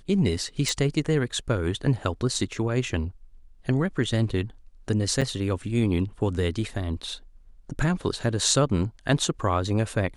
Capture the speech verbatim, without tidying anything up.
In this, he stated their exposed and helpless situation, and represented the necessity of union for their defence. The pamphlets had a sudden and surprising effect.